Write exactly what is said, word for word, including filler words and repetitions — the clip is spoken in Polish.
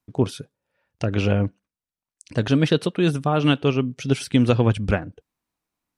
kursy. Także, także myślę, co tu jest ważne, to żeby przede wszystkim zachować brand.